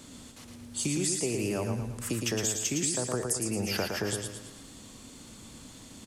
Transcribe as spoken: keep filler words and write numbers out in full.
Hughes Stadium features two separate seating structures.